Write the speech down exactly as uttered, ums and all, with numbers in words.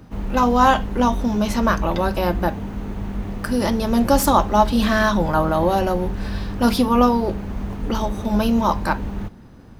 เราว่าเราคงไม่สมัครแล้วว่าแกแบบคืออันนี้มันก็สอบรอบที่ห้าของเราแล้วว่าเราเราคิดว่าเราเราคงไม่เหมาะกับ